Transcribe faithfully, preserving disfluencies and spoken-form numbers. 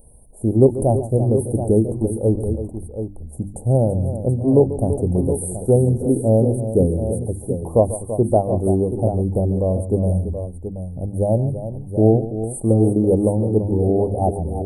She looked at him as the gate was opened. She turned and looked at him with a strangely earnest gaze as she crossed the boundary of Henry Dunbar's domain, and then walked slowly along the broad avenue.